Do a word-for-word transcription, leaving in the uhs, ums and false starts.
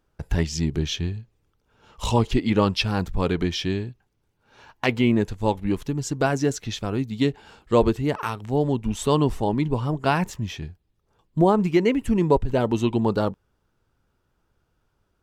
تجزیه بشه؟ خاک ایران چند پاره بشه؟ اگه این اتفاق بیفته مثل بعضی از کشورهای دیگه رابطه اقوام و دوستان و فامیل با هم قطع میشه. ما هم دیگه نمیتونیم با پدر بزرگ و مادر